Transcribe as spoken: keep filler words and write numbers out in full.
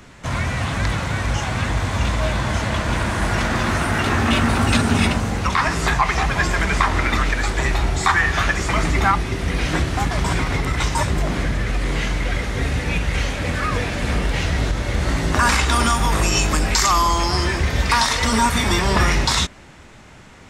I don't know what we went wrong. I do not remember.